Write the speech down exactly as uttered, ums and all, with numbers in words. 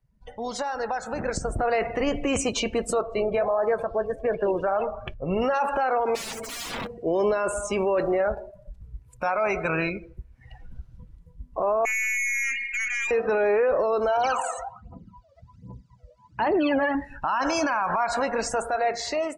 Ужан, и ваш выигрыш составляет три тысячи пятьсот тенге. Молодец, аплодисменты, Ужан. На втором месте у нас сегодня второй игры. О, игры у нас... Амина. Амина, ваш выигрыш составляет шесть